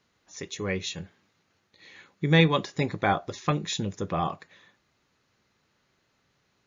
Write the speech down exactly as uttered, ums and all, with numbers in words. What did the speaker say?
situation. We may want to think about the function of the bark